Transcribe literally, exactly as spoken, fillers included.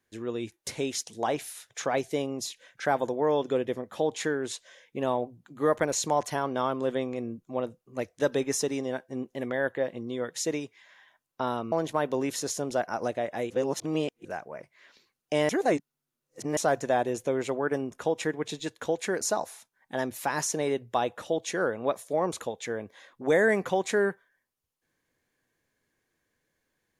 really taste life, try things, travel the world, go to different cultures. You know, grew up in a small town. Now I'm living in one of like the biggest city in in, in America, in New York City. Um, challenge my belief systems. I, I like I, I it looks to me that way. And the truth, the side to that is there's a word in cultured, which is just culture itself. And I'm fascinated by culture and what forms culture and where in culture